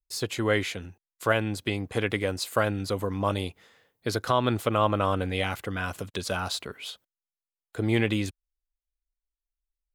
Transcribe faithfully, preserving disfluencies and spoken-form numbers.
situation, friends being pitted against friends over money, is a common phenomenon in the aftermath of disasters. Communities